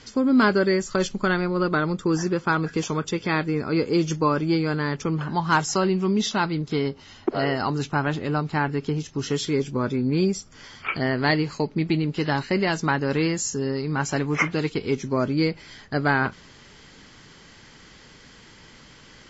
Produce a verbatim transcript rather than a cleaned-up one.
فرم مدارس خواهش میکنم یه مقدار برامون توضیح بفرمایید که شما چه کردین، آیا اجباریه یا نه؟ چون ما هر سال این رو میشنویم که آموزش پرورش اعلام کرده که هیچ پوششی اجباری نیست، ولی خب میبینیم که در خیلی از مدارس این مسئله وجود داره که اجباریه و